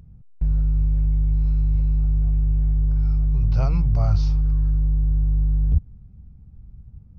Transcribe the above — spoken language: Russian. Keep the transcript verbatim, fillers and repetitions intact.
донбасс